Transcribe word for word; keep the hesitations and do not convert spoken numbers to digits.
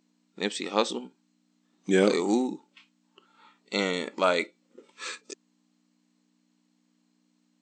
Nipsey Hussle. Yeah. Like who? And like